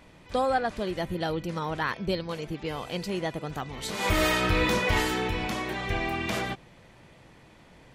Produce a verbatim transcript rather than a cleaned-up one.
Toda la actualidad y la última hora del municipio. Enseguida te contamos.